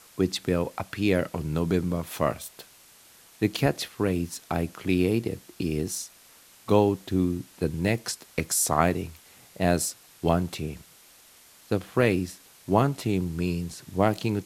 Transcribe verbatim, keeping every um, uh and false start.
which will appear on November first. The catchphrase I created is "Go to the next exciting" as one team. The phrase "one team" means working